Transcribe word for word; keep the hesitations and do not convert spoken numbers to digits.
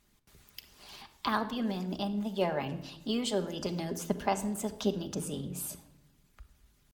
Albumin in the urine usually denotes the presence of kidney disease.